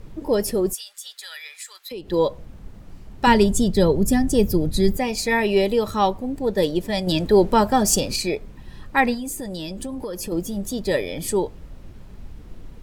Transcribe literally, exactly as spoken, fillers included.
中国囚禁记者人数最多。巴黎记者无疆界组织在十二月六号公布的一份年度报告显示，二零一四年中国囚禁记者人数